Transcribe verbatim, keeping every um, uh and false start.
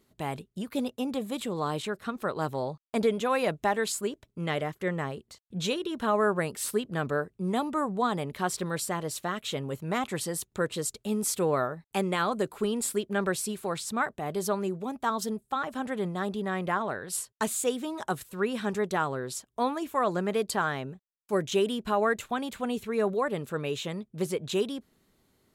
bed, you can individualize your comfort level and enjoy a better sleep night after night. J D Power ranks Sleep Number number one in customer satisfaction with mattresses purchased in-store. And now the Queen Sleep Number C four Smart Bed is only one thousand five hundred ninety-nine dollars, a saving of three hundred dollars, only for a limited time. For J D Power twenty twenty-three award information, visit J D